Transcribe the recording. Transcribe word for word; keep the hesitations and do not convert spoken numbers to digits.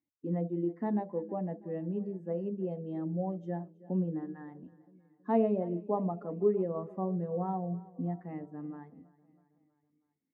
Inajulikana kwa kuwa na piramidi zaidi ya mia moja kumi na nane. Haya yalikuwa makaburi ya wafalme wao miaka ya zamani.